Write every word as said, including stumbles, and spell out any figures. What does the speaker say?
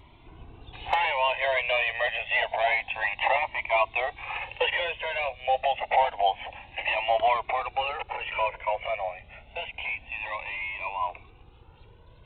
Hi, well, hearing no emergency or priority traffic out there, let's go and start out with mobiles or portables. If you have mobile or portable there, please call us call sign only. This is Kate zero A E L L.